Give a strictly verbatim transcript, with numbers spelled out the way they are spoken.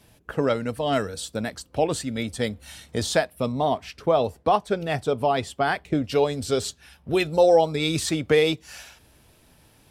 coronavirus. The next policy meeting is set for March twelfth. But Annette Weisbach, who joins us with more on the E C B.